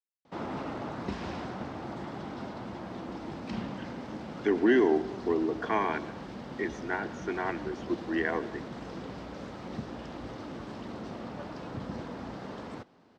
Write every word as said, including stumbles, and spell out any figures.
The real, for Lacan, is not synonymous with reality.